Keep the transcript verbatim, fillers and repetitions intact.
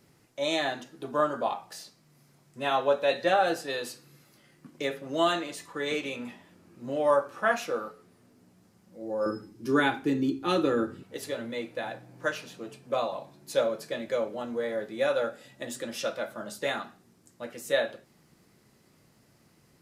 and the burner box. Now what that does is, if one is creating more pressure or draft than the other, it's going to make that pressure switch bellow. So it's going to go one way or the other, and it's going to shut that furnace down. Like I said,